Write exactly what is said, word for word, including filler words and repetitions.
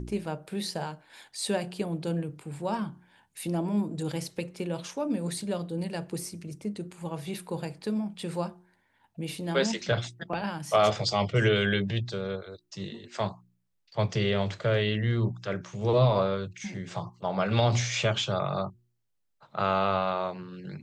va plus à ceux à qui on donne le pouvoir, finalement, de respecter leur choix, mais aussi leur donner la possibilité de pouvoir vivre correctement, tu vois. Mais Ouais, finalement, c'est clair. voilà, c'est Bah, enfin, c'est un peu le, le but. Euh, t'es, enfin, quand tu es en tout cas élu ou que tu as le pouvoir, euh, tu, enfin, normalement, tu cherches à, à,